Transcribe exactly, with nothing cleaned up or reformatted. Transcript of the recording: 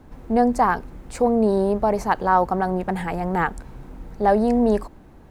เนื่องจากช่วงนี้บริษัทเรากำลังมีปัญหาอย่างหนักแล้วยิ่งมี